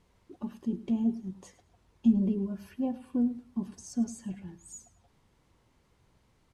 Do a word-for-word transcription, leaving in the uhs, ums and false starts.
of the desert, and they were fearful of sorcerers.